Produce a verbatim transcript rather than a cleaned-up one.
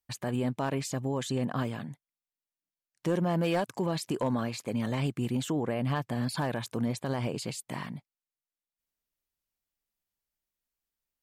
vastavien parissa vuosien ajan. Törmäämme jatkuvasti omaisten ja lähipiirin suureen hätään sairastuneesta läheisestään.